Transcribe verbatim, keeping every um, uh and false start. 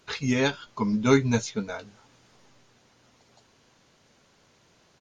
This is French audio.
prière comme deuil national.